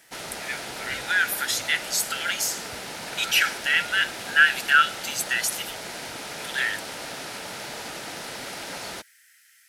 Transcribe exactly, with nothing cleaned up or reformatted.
There were fascinating stories, each of them lived out his destiny to the end.